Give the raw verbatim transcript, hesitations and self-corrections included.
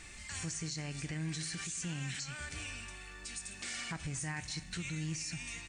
você já é grande o suficiente. Apesar de tudo isso,